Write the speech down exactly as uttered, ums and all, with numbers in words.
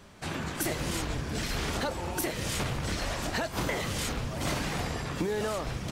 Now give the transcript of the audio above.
無能。